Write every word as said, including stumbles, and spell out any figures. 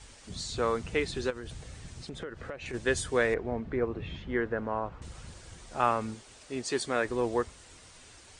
So in case there's ever some sort of pressure this way, it won't be able to shear them off. Um, you can see it's my like little work